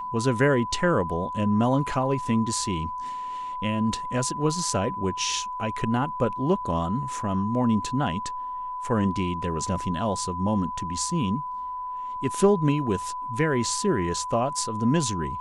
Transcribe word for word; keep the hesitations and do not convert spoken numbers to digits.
was a very terrible and melancholy thing to see. And as it was a sight which I could not but look on from morning to night, for indeed there was nothing else of moment to be seen, it filled me with very serious thoughts of the misery